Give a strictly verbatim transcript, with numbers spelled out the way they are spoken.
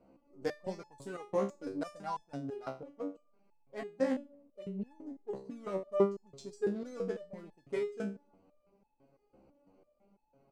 they call the posterior approach, but nothing else than the lateral approach. And then a new posterior approach, which is a little bit of modification,